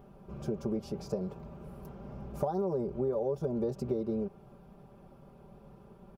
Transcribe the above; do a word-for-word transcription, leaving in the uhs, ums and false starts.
to, to which extent. Finally, we are also investigating